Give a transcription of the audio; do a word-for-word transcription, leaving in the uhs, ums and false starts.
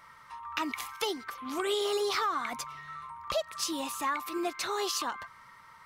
and think really hard. Picture yourself in the toy shop.